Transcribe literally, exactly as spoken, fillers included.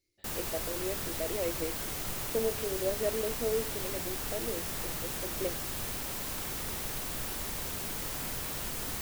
etapa universitaria, a veces como que uno hacer los hobbies que no le gustan es, es, es complejo.